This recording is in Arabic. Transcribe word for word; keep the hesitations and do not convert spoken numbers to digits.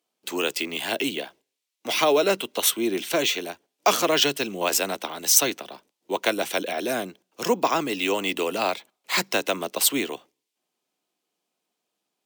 نهائية. محاولات التصوير الفاشلة أخرجت الموازنة عن السيطرة، وكلف الإعلان ربع مليون دولار حتى تم تصويره.